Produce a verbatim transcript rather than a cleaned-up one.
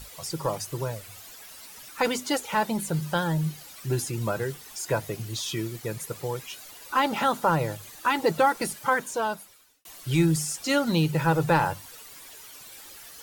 across the way. "I was just having some fun," Lucy muttered, scuffing his shoe against the porch. "I'm Hellfire. I'm the darkest parts of—" "You still need to have a bath."